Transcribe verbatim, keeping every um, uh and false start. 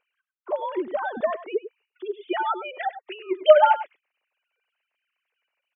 ਕੌਣ ਜਾਣਦਾ ਸੀ ਕਿ ਸ਼ਾਮੀ ਦਾ ਤੀਰ ਦੌੜਾ